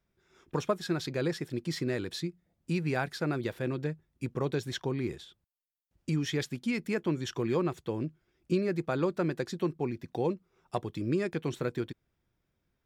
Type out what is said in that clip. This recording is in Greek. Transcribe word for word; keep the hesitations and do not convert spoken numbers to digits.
Προσπάθησε να συγκαλέσει εθνική συνέλευση, ήδη άρχισαν να διαφαίνονται οι πρώτες δυσκολίες. Η ουσιαστική αιτία των δυσκολιών αυτών είναι η αντιπαλότητα μεταξύ των πολιτικών από τη μία και των στρατιωτικών